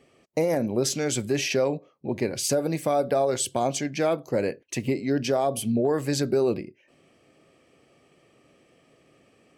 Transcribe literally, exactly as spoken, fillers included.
And listeners of this show will get a seventy-five dollars sponsored job credit to get your jobs more visibility.